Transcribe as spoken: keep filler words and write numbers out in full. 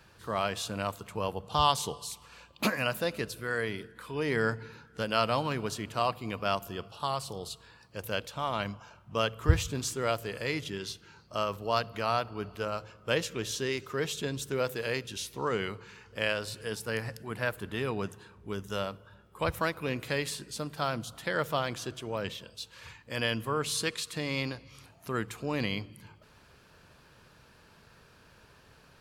Christ sent out the twelve apostles. And I think it's very clear that not only was he talking about the apostles at that time, but Christians throughout the ages of what God would uh, basically see Christians throughout the ages through as as they would have to deal with, with uh, quite frankly, in case sometimes terrifying situations. And in verse sixteen through twenty,